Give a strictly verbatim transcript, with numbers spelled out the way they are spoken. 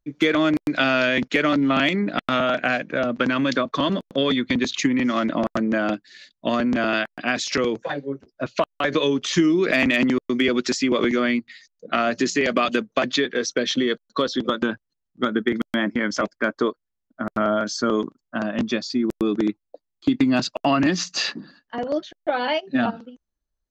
get on uh, get online uh, at uh, banama dot com, or you can just tune in on on uh, on uh, Astro five oh two, and and you'll be able to see what we're going uh, to say about the budget, especially. Of course, we've got the we've got the big man here himself, Dato. Uh, so uh, and Jessie will be keeping us honest. I will try. Yeah. Um,